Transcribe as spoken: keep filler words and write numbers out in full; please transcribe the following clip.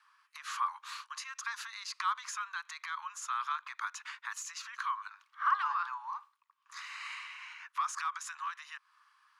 e V Und hier treffe ich Gabi Xander-Decker und Sarah Gebhardt. Herzlich willkommen. Hallo. Hallo. Was gab es denn heute hier